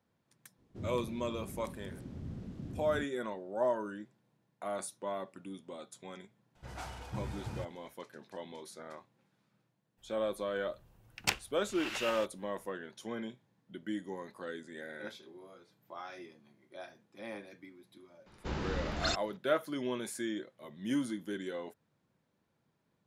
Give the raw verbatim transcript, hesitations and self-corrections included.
That was motherfucking Party in a Rari, I Spy, produced by twenty, published by motherfucking Promo Sound. Shout out to all y'all, especially shout out to motherfucking twenty. The beat going crazy, and that shit was fire, nigga. God damn, that beat was too hot. For real, I, I would definitely want to see a music video.